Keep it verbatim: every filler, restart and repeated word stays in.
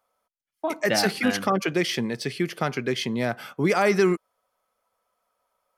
Fuck it's that, a huge man. contradiction. It's a huge contradiction. Yeah, we either